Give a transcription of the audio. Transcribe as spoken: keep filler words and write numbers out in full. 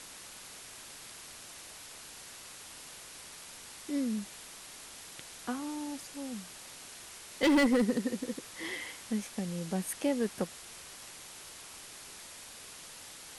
うん。ああ、そう。確かにバスケ部と